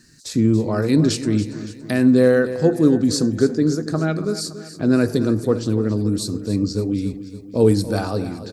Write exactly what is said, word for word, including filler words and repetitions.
to our industry, and there hopefully will be some good things that come out of this. And then I think, unfortunately, we're going to lose some things that we always valued.